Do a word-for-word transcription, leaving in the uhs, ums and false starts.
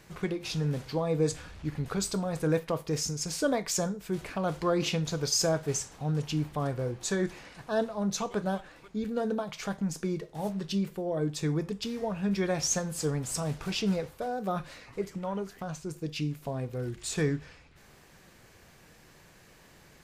prediction in the drivers. You can customize the liftoff distance to some extent through calibration to the surface on the G five oh two, and on top of that, even though the max tracking speed of the G four oh two with the G one hundred S sensor inside pushing it further, it's not as fast as the G five oh two.